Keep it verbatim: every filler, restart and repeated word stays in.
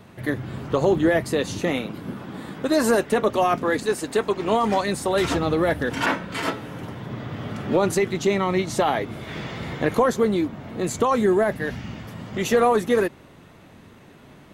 to hold your excess chain. But this is a typical operation. This is a typical normal installation of the wrecker. One safety chain on each side. And of course, when you install your wrecker, you should always give it a